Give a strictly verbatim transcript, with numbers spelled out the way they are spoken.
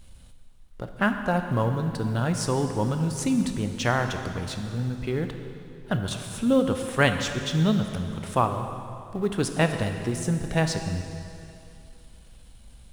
But at that moment a nice old woman who seemed to be in charge of the waiting room appeared, and with a flood of French which none of them could follow, but which was evidently sympathetic.